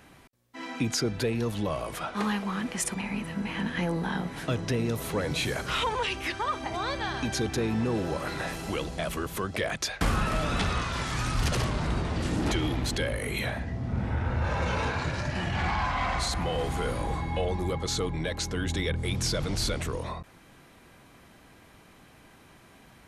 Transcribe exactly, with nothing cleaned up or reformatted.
It's a day of love. All I want is to marry the man I love. A day of friendship. Oh my God! Lana! It's a day no one will ever forget. Doomsday. Smallville. All new episode next Thursday at eight, seven Central.